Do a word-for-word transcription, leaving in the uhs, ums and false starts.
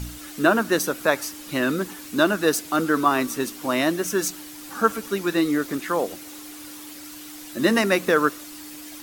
None of this affects him. None of this undermines his plan. This is perfectly within your control. And then they make their